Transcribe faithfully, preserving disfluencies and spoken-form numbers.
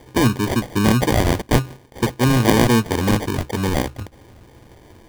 Pentru susținența asta, se pune în valoare informațiile acumulate.